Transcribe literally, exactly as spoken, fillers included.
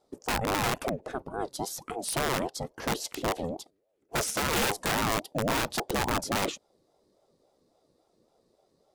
For American proprietors and songwriter Chris Cleveland, the song has garnered much applause.